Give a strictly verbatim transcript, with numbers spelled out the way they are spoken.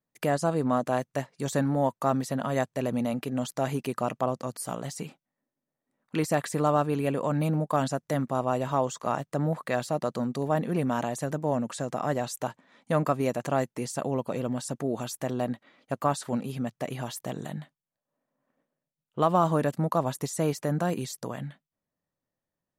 Itkää Savimaata, että jo sen muokkaamisen ajatteleminenkin nostaa hikikarpalot otsallesi. Lisäksi lavaviljely on niin mukaansa tempaavaa ja hauskaa, että muhkea sato tuntuu vain ylimääräiseltä bonukselta ajasta, jonka vietät raittiissa ulkoilmassa puuhastellen ja kasvun ihmettä ihastellen. Lavaa hoidat mukavasti seisten tai istuen.